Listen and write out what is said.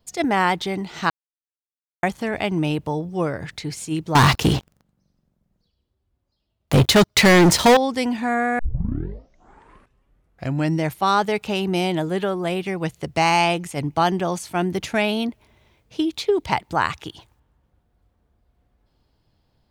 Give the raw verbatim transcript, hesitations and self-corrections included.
Just imagine how Arthur and Mabel were to see Blackie. They took turns holding her, and when their father came in a little later with the bags and bundles from the train, he too pet Blackie.